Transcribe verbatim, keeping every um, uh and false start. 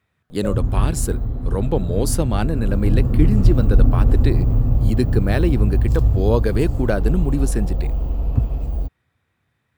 என்னோட பார்சல் ரொம்ப மோசமான நிலைமையில கிழிஞ்சி வந்தத பாத்துட்டு இதுக்கு மேல இவங்க கிட்ட போகவே கூடாதுன்னு முடிவு செஞ்சுட்டேன்.